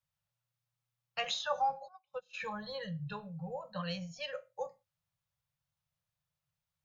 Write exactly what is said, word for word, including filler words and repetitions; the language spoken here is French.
Elle se rencontre sur l'île d'Ogo dans les îles Oki.